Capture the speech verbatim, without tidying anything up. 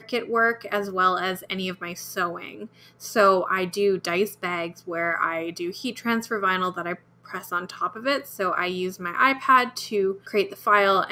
Cricut work as well as any of my sewing. So I do dice bags where I do heat transfer vinyl that I press on top of it. So I use my iPad to create the file